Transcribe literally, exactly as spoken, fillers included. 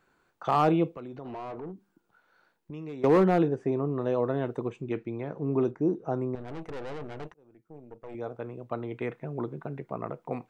காரிய பலிதமாகும். நீங்கள் எவ்வளோ நாள் இதை செய்யணும்னு நிறைய உடனே அடுத்த கொஸ்டின் கேட்பீங்க. உங்களுக்கு நீங்கள் நினைக்கிற வேலை நடக்கிற வரைக்கும் இந்த பரிகாரத்தை நீங்கள் பண்ணிக்கிட்டே இருக்கேன், உங்களுக்கு கண்டிப்பாக நடக்கும்.